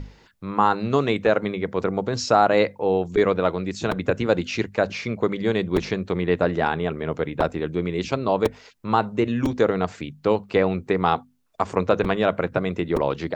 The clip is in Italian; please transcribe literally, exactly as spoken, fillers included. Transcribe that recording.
ma non nei termini che potremmo pensare, ovvero della condizione abitativa di circa cinque milioni e duecentomila italiani, almeno per i dati del duemiladiciannove, ma dell'utero in affitto, che è un tema affrontato in maniera prettamente ideologica.